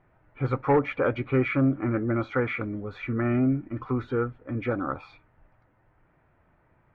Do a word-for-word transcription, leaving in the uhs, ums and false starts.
His approach to education and administration was humane, inclusive, and generous.